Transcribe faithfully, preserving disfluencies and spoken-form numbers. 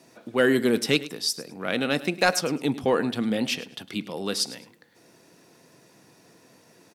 where you're going to take this thing, right? And I think that's important to mention to people listening.